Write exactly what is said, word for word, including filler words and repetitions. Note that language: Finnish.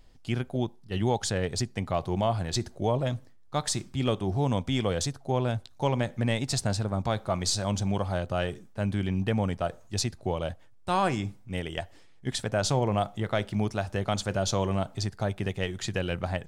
kirkuu ja juoksee ja sitten kaatuu maahan ja sitten kuolee. Kaksi piiloutuu huonoon piiloon ja sitten kuolee. Kolme menee itsestäänselvään paikkaan, missä se on se murhaaja tai tämän tyylinen demoni tai, ja sitten kuolee. Tai neljä. Yksi vetää soolona ja kaikki muut lähtee kans vetää soolona ja sitten kaikki tekee yksitellen vähän